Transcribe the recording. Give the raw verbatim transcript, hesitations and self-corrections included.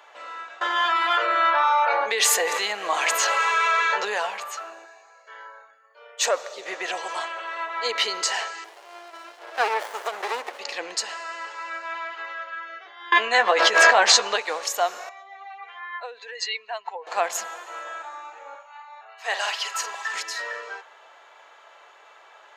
Bir sevdiğin vardı, duyardı. Çöp gibi biri olan, ip ince. Hayırsızın biriydi fikrimce. Ne vakit karşımda görsem, öldüreceğimden korkardım. Felaketim olurdu.